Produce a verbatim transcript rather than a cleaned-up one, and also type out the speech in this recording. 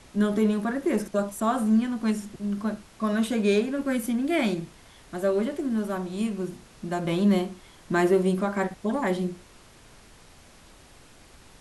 Não tem nenhum parentesco. Tô aqui sozinha, não conheço. não con- Quando eu cheguei, não conheci ninguém. Mas hoje eu tenho meus amigos, ainda bem, né? Mas eu vim com a cara de coragem.